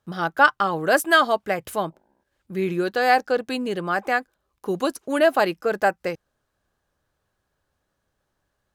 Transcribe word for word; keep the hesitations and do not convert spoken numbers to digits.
म्हाका आवडच ना हो प्लॅटफॉर्म. व्हिडियो तयार करपी निर्मात्यांक खूबच उणें फारीक करतात ते.